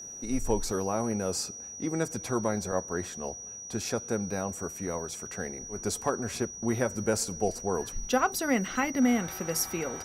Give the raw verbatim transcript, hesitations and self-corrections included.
The e-folks are allowing us, even if the turbines are operational, to shut them down for a few hours for training. With this partnership, we have the best of both worlds. Jobs are in high demand for this field,